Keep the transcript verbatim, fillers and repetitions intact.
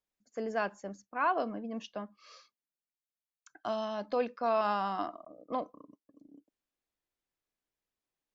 специализациям справа, мы видим, что только, ну,